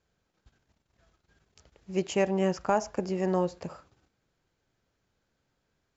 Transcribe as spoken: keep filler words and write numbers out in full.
вечерняя сказка девяностых